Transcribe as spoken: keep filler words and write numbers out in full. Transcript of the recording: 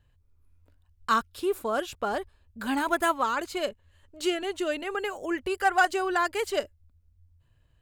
આખી ફર્શ પર ઘણા બધા વાળ છે, જેને જોઈને મને ઉલટી કરવા જેવું લાગે છે.